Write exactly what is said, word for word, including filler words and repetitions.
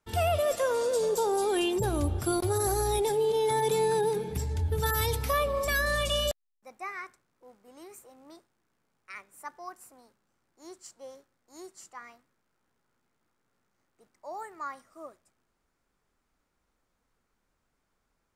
The dad who believes in me and supports me each day, each time, with all my heart.